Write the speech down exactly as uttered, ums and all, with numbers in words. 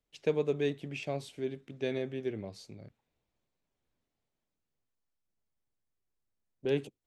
Kitaba da belki bir şans verip bir deneyebilirim aslında. Belki